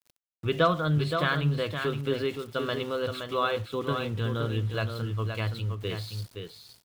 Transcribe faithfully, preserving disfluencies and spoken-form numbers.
Without understanding the actual physics, some animal exploit total internal reflection for catching fish.